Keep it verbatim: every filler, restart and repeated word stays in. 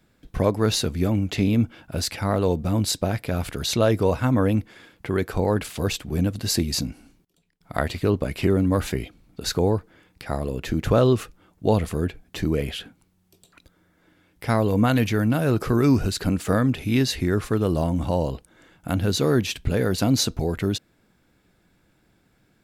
Progress of young team as Carlow bounce back after Sligo hammering to record first win of the season. Article by Kieran Murphy. The score, Carlow two twelve, Waterford two eight. Carlow manager Niall Carew has confirmed he is here for the long haul and has urged players and supporters